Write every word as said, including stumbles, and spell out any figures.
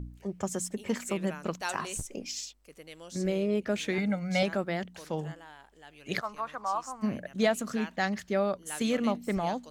Und dass es wirklich so ein Prozess ist. Mega schön und mega wertvoll. Ich habe fast am Anfang wie so ein bisschen gedacht, ja, sehr mathematisch.